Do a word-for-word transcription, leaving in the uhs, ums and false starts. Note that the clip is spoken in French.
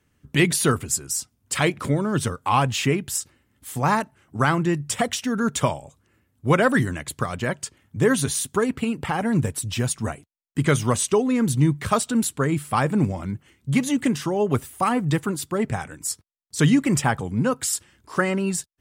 Big surfaces, tight corners, or odd shapes, flat, rounded, textured, or tall. Whatever your next project, there's a spray paint pattern that's just right. Because Rust-Oleum's new Custom Spray five in one gives you control with five different spray patterns. So you can tackle nooks, crannies,